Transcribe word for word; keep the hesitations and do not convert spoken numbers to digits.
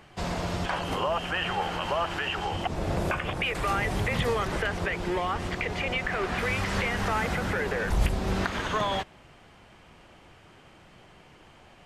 Lost visual. Lost visual. Be advised, visual on suspect lost. Continue code three. Stand by for further. Control.